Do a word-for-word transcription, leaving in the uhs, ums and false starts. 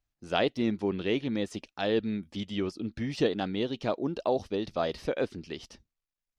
Seitdem wurden regelmäßig Alben, Videos und Bücher in Amerika und auch weltweit veröffentlicht.